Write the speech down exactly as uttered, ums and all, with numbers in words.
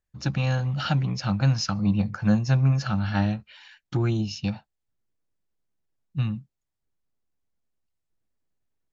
这边旱冰场更少一点，可能真冰场还多一些。嗯。